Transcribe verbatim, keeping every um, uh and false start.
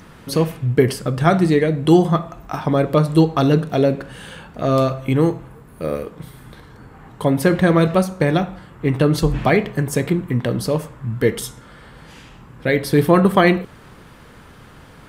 Of bits. अब ध्यान दीजिएगा, दो हमारे पास दो अलग अलग यू नो कॉन्सेप्ट है हमारे पास, पहला in terms of byte and second in terms of bits, right? So if you want to find